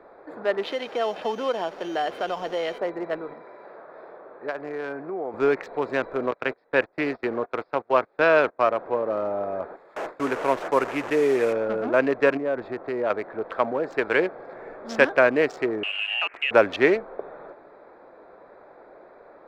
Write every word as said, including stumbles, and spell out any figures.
بالنسبة للشركة وحضورها في الصالون هذايا سيد ريفالوني؟ يعني nous on veut exposer un peu notre expertise et notre savoir-faire par rapport à tous les transports guidés. Euh, mm-hmm. L'année dernière j'étais avec le tramway, c'est vrai. Mm-hmm. Cette année c'est d'Alger.